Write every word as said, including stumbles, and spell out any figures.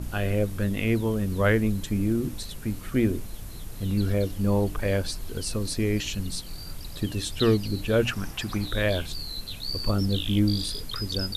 I have been able in writing to you to speak freely, and you have no past associations to disturb the judgment to be passed upon the views presented.